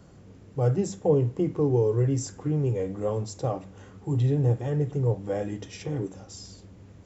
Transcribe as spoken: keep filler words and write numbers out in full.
By this point people were already screaming at ground staff who didn't have anything of value to share with us.